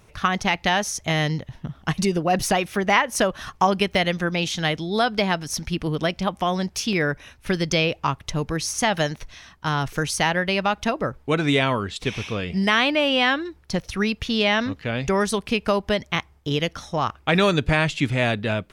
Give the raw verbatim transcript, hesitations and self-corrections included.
contact us, and I do the website for that, so I'll get that information. I'd love to have some people who'd like to help volunteer for the day October seventh, uh, first Saturday of October. What are the hours typically? nine a.m. to three p.m. Okay. Doors will kick open at eight o'clock. I know in the past you've had uh,